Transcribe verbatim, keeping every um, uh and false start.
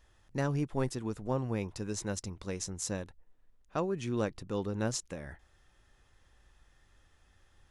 Now he pointed with one wing to this nesting place and said, "How would you like to build a nest there?"